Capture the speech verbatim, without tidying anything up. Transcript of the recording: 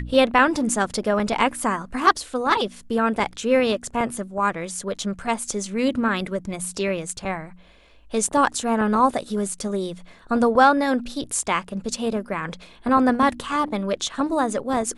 He had bound himself to go into exile, perhaps for life, beyond that dreary expanse of waters which impressed his rude mind with mysterious terror. His thoughts ran on all that he was to leave, on the well-known peat stack and potato ground, and on the mud cabin which, humble as it was,